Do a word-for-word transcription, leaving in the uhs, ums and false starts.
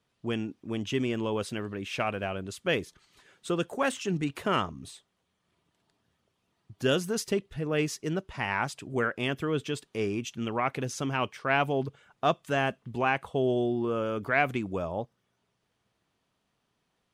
when when Jimmy and Lois and everybody shot it out into space. So the question becomes, does this take place in the past where Anthro has just aged and the rocket has somehow traveled up that black hole uh, gravity well